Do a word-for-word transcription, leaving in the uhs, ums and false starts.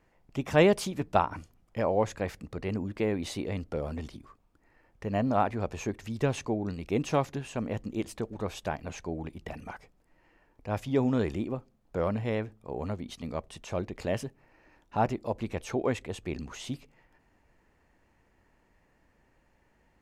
Det kreative barn er overskriften på denne udgave i serien Børneliv. Den anden radio har besøgt Viderskolen i Gentofte, som er den ældste Rudolf Steiner skole i Danmark. Der er fire hundrede elever, børnehave og undervisning op til tolvte klasse, har det obligatorisk at spille musik.